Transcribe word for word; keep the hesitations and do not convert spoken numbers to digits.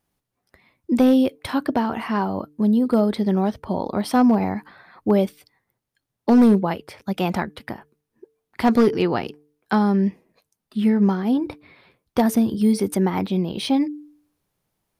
They talk about how when you go to the North Pole or somewhere with only white, like Antarctica, completely white, um, your mind doesn't use its imagination